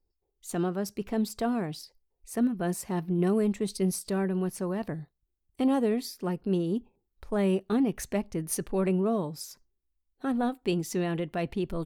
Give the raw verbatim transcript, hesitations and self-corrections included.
Some of us become stars. Some of us have no interest in stardom whatsoever. And others, like me, play unexpected supporting roles. I love being surrounded by people